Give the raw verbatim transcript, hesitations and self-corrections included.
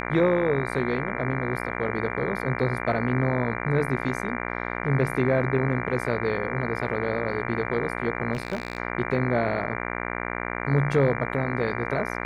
Yo soy gamer, a mí me gusta jugar videojuegos, entonces para mí no, no es difícil investigar de una empresa, de una desarrolladora de videojuegos que yo conozca y tenga mucho background de- detrás